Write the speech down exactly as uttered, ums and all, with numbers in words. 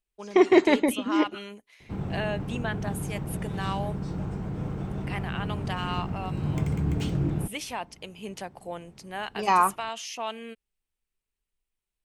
ohne 'ne Idee zu haben, äh, wie man das jetzt genau, keine Ahnung, da, ähm, sichert im Hintergrund, ne? Also, das Ja. war schon